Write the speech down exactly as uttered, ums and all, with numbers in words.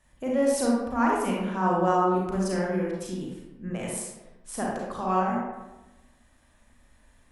It is surprising how well you preserve your teeth, miss, said the caller.